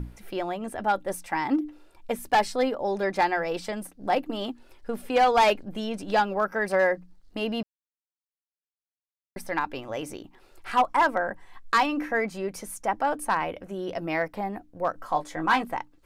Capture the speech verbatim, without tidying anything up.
feelings about this trend, especially older generations like me who feel like these young workers are maybe they're not being lazy. However, I encourage you to step outside of the American work culture mindset.